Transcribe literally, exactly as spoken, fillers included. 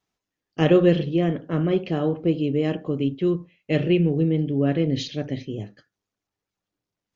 Aro berrian hamaika aurpegi beharko ditu herri mugimenduaren estrategiak.